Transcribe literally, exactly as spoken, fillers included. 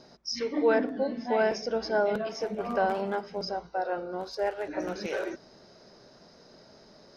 Su cuerpo fue destrozado y sepultado en una fosa para no ser reconocido.